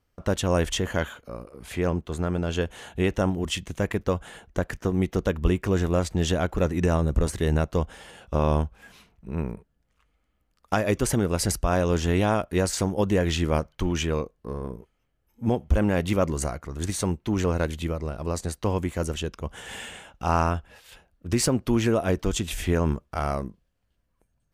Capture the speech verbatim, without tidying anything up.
natáčal aj v Čechách film, to znamená, že je tam určite takéto, takéto mi to tak blíklo, že vlastne, že akurát ideálne prostredie na to. Uh, aj, aj to sa mi vlastne spájalo, že ja, ja som odjak živa túžil, uh, mo, pre mňa je divadlo základ, vždy som túžil hrať v divadle a vlastne z toho vychádza všetko. A vždy som túžil aj točiť film a